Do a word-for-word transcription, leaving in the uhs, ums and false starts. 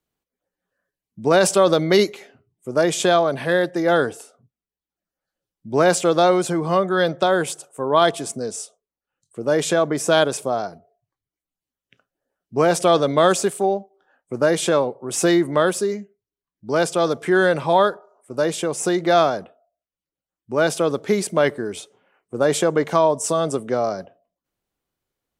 Blessed are the meek, for they shall inherit the earth. Blessed are those who hunger and thirst for righteousness, for they shall be satisfied. Blessed are the merciful, for they shall receive mercy. Blessed are the pure in heart, for they shall see God. Blessed are the peacemakers, for they shall be called sons of God.